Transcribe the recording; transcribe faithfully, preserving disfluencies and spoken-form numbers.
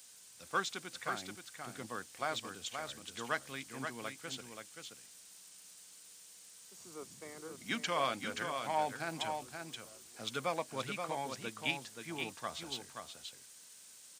The first of its, kind, first of its kind to convert plasma, convert discharge, plasma discharge directly, directly into, electricity. into electricity. This is a standard. Utah inventor Paul Panto has developed what he calls the gate fuel processor.